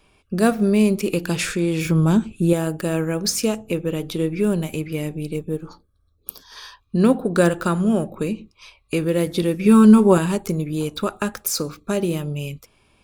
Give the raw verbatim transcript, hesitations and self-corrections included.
Gavumenti ekashwijuma yagarra busya ebiragiro byona ebyabirebereho n'okugarukamu okwe ebiragiro byona obwa hati nibyetwa Acts of Parliament